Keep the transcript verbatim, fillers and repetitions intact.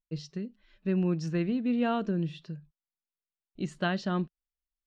ve mucizevi bir yağa dönüştü. İster şampuan